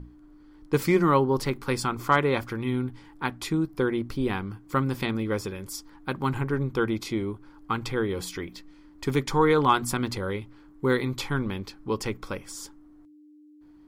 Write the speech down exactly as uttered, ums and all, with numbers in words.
The funeral will take place on Friday afternoon at two thirty p.m. from the family residence at one thirty-two Ontario Street to Victoria Lawn Cemetery, where interment will take place.